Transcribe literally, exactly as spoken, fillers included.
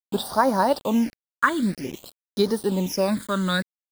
mit Freiheit. Und eigentlich geht es in dem Song von